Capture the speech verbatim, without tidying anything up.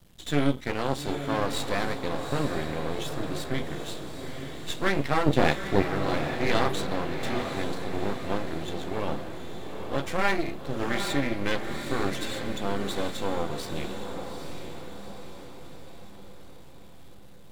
This tube can also cause static and thundering noise through the speakers. Spring contact cleaner like P-Oxide on the tube pins can work wonders as well. Well, try the receiving method first. Sometimes that's all that's needed.